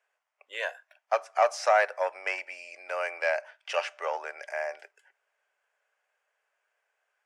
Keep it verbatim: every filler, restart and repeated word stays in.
Yeah. Out- outside of maybe knowing that Josh Brolin and